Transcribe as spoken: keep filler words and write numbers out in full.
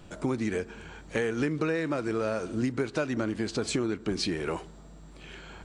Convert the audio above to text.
come dire, è l'emblema della libertà di manifestazione del pensiero.